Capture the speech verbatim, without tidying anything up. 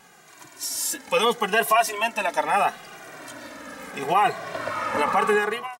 podemos perder fácilmente la carnada. Igual, en la parte de arriba.